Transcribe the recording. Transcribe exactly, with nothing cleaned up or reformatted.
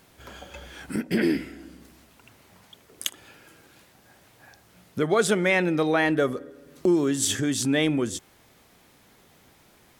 There was a man in the land of Uz whose name was